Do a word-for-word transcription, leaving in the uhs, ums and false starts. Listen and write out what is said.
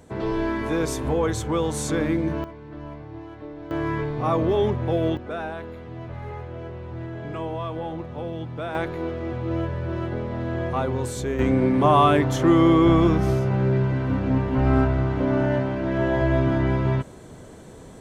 This voice will sing. I won't hold back. No, I won't hold back. I will sing my truth.